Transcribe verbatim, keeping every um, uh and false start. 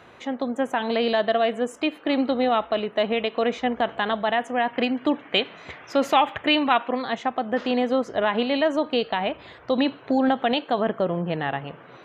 तुमचं चांगलं येईल. अदरवाईज स्टिफ क्रीम तुम्ही वापरली तर हे डेकोरेशन करताना बऱ्याच वेळा क्रीम तुटते. सो सॉफ्ट क्रीम वापरून अशा पद्धतीने जो राहिलेला जो केक आहे तो मी पूर्णपणे कव्हर करून घेणार आहे.